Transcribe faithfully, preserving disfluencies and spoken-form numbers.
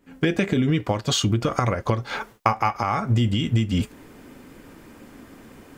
vedete che lui mi porta subito al record A A A D D D D.